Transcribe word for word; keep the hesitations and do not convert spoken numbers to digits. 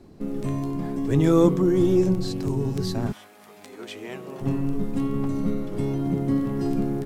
When your breathing stole the sound from the ocean.